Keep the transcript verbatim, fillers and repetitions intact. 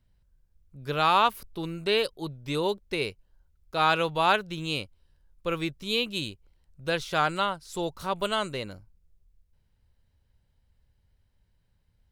Graph तुं'दे उद्योग ते कारोबार दियें प्रवृत्तियें गी दर्शाना सौखा बनांदे न।